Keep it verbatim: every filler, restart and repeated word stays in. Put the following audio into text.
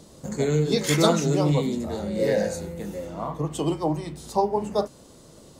그, 이게 가장 중요한 겁니다. 예. 할 수 있겠네요. 그렇죠. 그러니까 우리 서우건축 같은